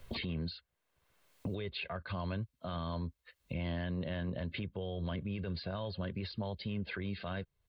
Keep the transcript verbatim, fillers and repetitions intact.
teams, which are common, um, and, and, and people might be themselves, might be a small team, three, five